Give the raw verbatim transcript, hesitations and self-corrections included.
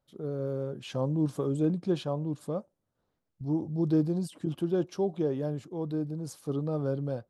e, Şanlıurfa, özellikle Şanlıurfa bu bu dediğiniz kültürde çok ya, yani şu- o dediğiniz fırına verme,